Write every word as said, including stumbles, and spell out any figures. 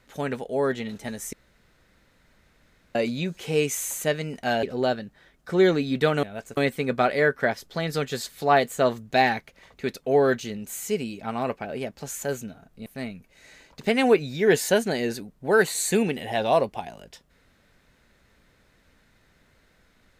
point of origin in Tennessee. Uh, U K seven eleven. Clearly, you don't know yeah, that's anything about aircrafts. Planes don't just fly itself back to its origin city on autopilot. Yeah, plus Cessna, you know, thing. Depending on what year a Cessna is, we're assuming it has autopilot.